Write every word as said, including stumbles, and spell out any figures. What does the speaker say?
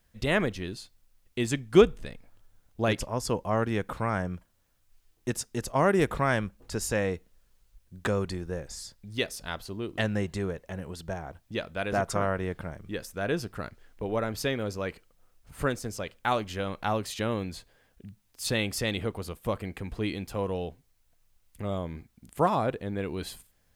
damages is a good thing. Like, it's also already a crime. It's it's already a crime to say, go do this. Yes, absolutely. And they do it, and it was bad. Yeah, that is That's a crime. already a crime. Yes, that is a crime. But what I'm saying, though, is like, for instance, like Alex, jo- Alex Jones saying Sandy Hook was a fucking complete and total um, fraud and that it was